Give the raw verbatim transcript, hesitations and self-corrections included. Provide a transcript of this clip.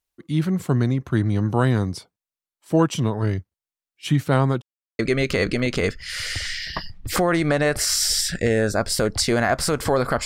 even for many premium brands. Fortunately, she found that... Give me a cave, give me a cave. forty minutes is episode two, and episode four of The Corruption